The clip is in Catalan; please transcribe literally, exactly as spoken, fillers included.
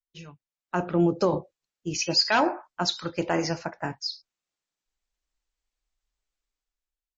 el promotor i, si escau, els propietaris afectats.